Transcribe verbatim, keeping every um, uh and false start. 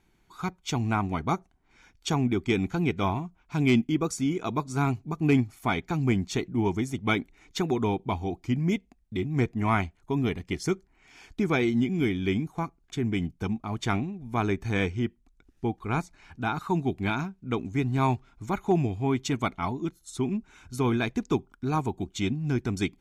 khắp trong Nam ngoài Bắc. Trong điều kiện khắc nghiệt đó, hàng nghìn y bác sĩ ở Bắc Giang, Bắc Ninh phải căng mình chạy đua với dịch bệnh trong bộ đồ bảo hộ kín mít đến mệt nhoài, có người đã kiệt sức. Tuy vậy, những người lính khoác trên mình tấm áo trắng và lời thề Hippocrates đã không gục ngã, động viên nhau, vắt khô mồ hôi trên vạt áo ướt sũng, rồi lại tiếp tục lao vào cuộc chiến nơi tâm dịch.